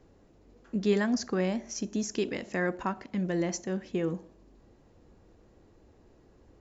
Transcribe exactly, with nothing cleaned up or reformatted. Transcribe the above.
Geylang Square Cityscape At Farrer Park and Balestier Hill